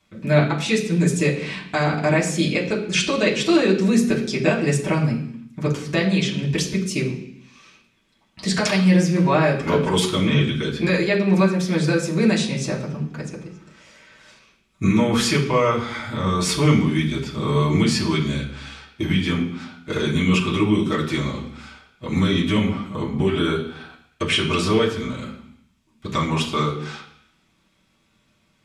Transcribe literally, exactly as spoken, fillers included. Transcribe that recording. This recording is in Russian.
на общественности России. Это что дает, что дает выставки, да, для страны вот в дальнейшем, на перспективу? То есть как они развивают? Вопрос как... ко мне или Кате? Да, я думаю, Владимир Семенович, давайте вы начнете, а потом Катя ответит. Но все по-своему видят. Мы сегодня видим немножко другую картину. Мы идем более общеобразовательную, потому что